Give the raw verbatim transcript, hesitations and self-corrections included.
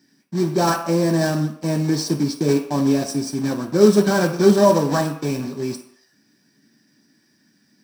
You've got A and M and Mississippi State on the S E C network. Those are kind of those are all the ranked games, at least.